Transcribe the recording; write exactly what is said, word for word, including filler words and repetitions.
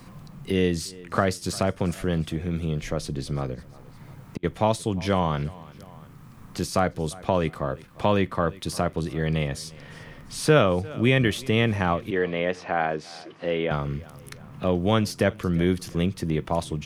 is Christ's disciple and friend to whom he entrusted his mother. The Apostle John disciples Polycarp. Polycarp disciples Irenaeus. So we understand how Irenaeus has a um, a one-step removed link to the Apostle